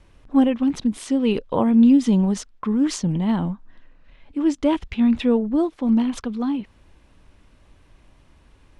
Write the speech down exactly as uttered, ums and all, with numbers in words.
What had once been silly or amusing was gruesome now. It was death peering through a willful mask of life.